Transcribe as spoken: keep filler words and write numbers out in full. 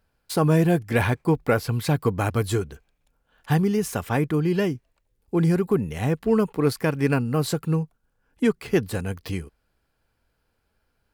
समय र ग्राहकको प्रशंसाको बावजुद हामीले सफाई टोलीलाई उनीहरूको न्यायपूर्ण पुरस्कार दिन नसक्नु यो खेदजनक थियो।